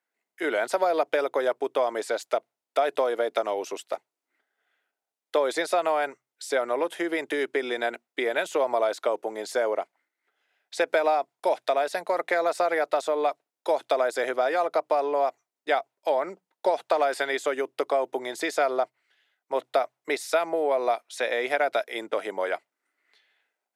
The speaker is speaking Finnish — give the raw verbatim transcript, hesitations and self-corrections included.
yleensä vailla pelkoja putoamisesta tai toiveita noususta. Toisin sanoen, se on ollut hyvin tyypillinen pienen suomalaiskaupungin seura. Se pelaa kohtalaisen korkealla sarjatasolla kohtalaisen hyvää jalkapalloa ja on kohtalaisen iso juttu kaupungin sisällä, mutta missään muualla se ei herätä intohimoja.